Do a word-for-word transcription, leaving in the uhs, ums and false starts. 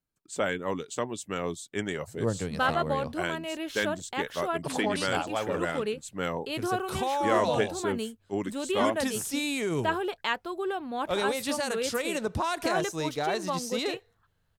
saying, "Oh look, someone smells in the office." We weren't doing it that way. And then just get like the senior manager to go around and smell the armpits of all the staff. To see you. Okay, we just had a trade in the podcast league, guys. Did you see it?